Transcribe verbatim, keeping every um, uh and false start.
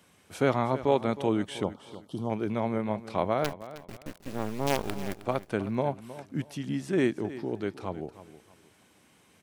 faire un rapport d'introduction qui demande énormément de travail, finalement, n'est pas tellement utilisé au cours des travaux.